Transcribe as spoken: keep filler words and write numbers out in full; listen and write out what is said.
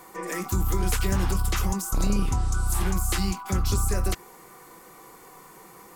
Ey, du würdest gerne, doch du kommst nie zu dem Sieg. Punches, ja, das